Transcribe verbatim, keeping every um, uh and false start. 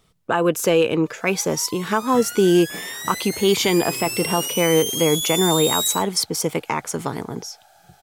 I would say, in crisis. You know, how has the occupation affected healthcare there generally outside of specific acts of violence?